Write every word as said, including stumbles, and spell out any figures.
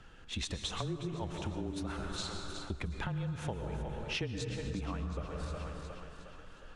She steps hurriedly off towards the house, the companion following, Shenzi behind both.